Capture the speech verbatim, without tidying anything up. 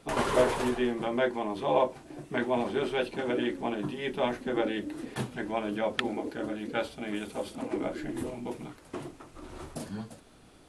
A felsőidénben megvan az alap, megvan az özvegykeverék, van egy diétás keverék, meg van egy apró magkeverék, ezt a négyet használom a versenygalamboknak.